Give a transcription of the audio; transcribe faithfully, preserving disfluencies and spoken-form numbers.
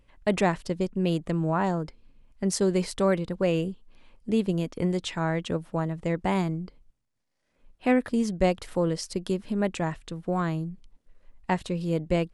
A draught of it made them wild, and so they stored it away, leaving it in the charge of one of their band. Heracles begged Pholus to give him a draught of wine. After he had begged